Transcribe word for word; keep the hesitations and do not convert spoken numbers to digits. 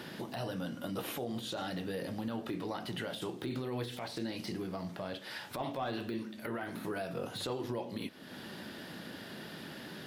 element and the fun side of it, and we know people like to dress up. People are always fascinated with vampires. Vampires have been around forever. So's rock music.